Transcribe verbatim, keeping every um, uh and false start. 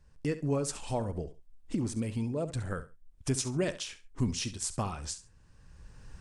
It was horrible. He was making love to her, this wretch whom she despised.